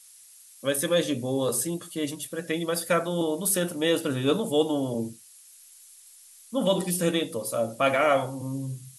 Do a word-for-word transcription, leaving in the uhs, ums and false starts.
Vai ser mais de boa, assim, porque a gente pretende mais ficar no, no centro mesmo, por exemplo. Eu não vou no, não vou no Cristo Redentor, sabe? Pagar um.